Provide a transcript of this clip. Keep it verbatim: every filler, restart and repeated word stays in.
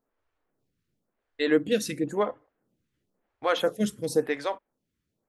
Et le pire, c'est que tu vois, moi, à chaque fois, je prends cet exemple.